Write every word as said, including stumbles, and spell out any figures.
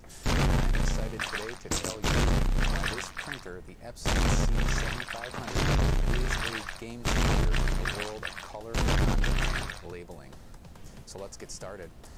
I'm excited today to tell you that this printer, the Epson C seventy-five hundred, is a game changer in the world of color and on-demand labeling. So let's get started.